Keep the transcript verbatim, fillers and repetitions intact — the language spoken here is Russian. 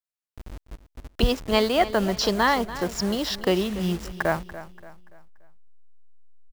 Песня «Лето» начинается с Мишка-редиска.